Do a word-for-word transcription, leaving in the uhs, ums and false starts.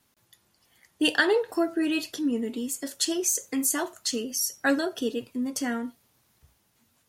The unincorporated communities of Chase and South Chase are located in the town.